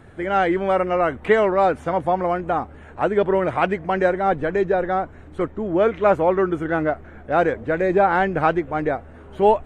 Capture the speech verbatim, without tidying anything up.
பார்த்தீங்கன்னா இவன் வேற நல்லா கே எல் ராகுல் செம ஃபார்மில் வந்துட்டான். அதுக்கப்புறம் ஹார்திக் பாண்டியா இருக்கான், ஜடேஜா இருக்கான். So two world class all-rounders இருக்காங்க. யார்? ஜடேஜா அண்ட் ஹார்திக் பாண்டியா. ஸோ